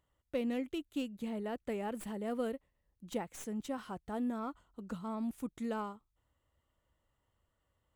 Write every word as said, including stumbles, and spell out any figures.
Penalty kick घ्यायला तयार झाल्यावर जॅक्सनच्या हातांना घाम फुटला.